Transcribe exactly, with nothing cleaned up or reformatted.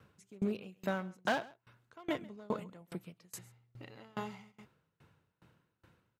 give me a thumbs up, comment below, and don't forget to subscribe.